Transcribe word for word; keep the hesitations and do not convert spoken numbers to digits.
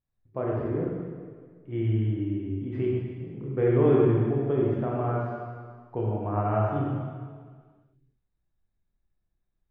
parecido. Y, y sí, verlo desde un punto de vista más, como más, sí,